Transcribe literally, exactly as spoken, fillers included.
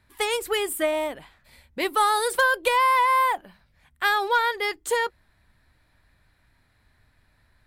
things we said before let's forget. I wanted to